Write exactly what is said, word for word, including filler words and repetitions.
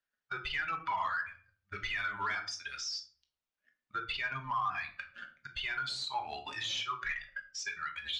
the piano bard, the piano rhapsodist, the piano mind, the piano soul is Chopin, said Rubinstein.